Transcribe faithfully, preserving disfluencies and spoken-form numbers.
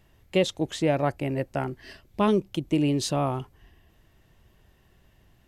keskuksia rakennetaan, pankkitilin saa